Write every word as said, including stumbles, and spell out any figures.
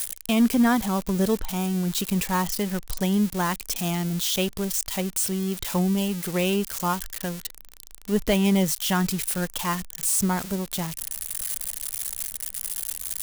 Anne could not help a little pang when she contrasted her plain black tam and shapeless, tight-sleeved, homemade gray cloth coat with Diana's jaunty fur cap and smart little jacket.